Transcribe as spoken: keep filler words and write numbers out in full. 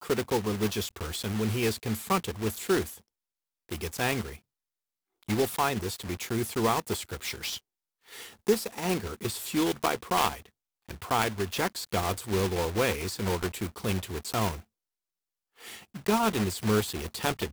critical religious person when he is confronted with truth. He gets angry. You will find this to be true throughout the Scriptures. This anger is fueled by pride, and pride rejects God's will or ways in order to cling to its own. God in His mercy attempted